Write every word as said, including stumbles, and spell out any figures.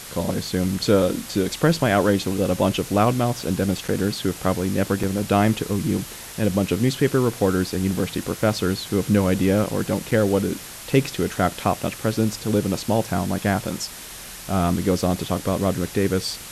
call, I assume, to, to express my outrage that a bunch of loudmouths and demonstrators who have probably never given a dime to O U, and a bunch of newspaper reporters and university professors who have no idea or don't care what it takes to attract top-notch presidents to live in a small town like Athens. Um, it goes on to talk about Roger McDavis